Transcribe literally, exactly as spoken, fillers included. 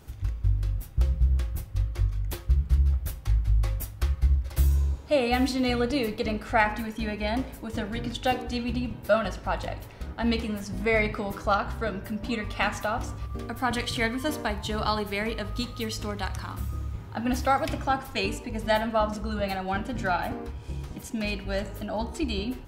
Hey, I'm Janae Ledoux, getting crafty with you again with a Reconstruct D V D bonus project. I'm making this very cool clock from computer cast-offs, a project shared with us by Joe Oliveri of geek gear store dot com. I'm going to start with the clock face because that involves gluing and I want it to dry. It's made with an old C D,